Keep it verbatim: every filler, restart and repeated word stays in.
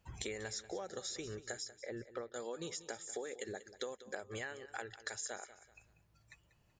que en las cuatro cintas el protagonista fue el actor Damián Alcázar.